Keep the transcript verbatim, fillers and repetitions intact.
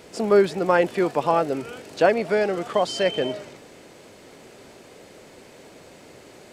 Some moves in the main field behind them. Jamie Vernon across second.